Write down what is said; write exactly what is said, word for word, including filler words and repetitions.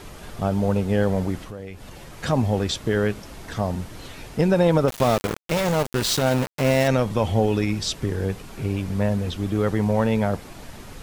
on Morning Air when we pray, "Come, Holy Spirit, come." In the name of the Father, and of the Son, and of the Holy Spirit. Amen. As we do every morning, our